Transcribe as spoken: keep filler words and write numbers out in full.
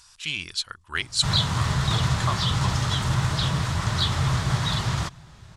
G is our great source of comfort.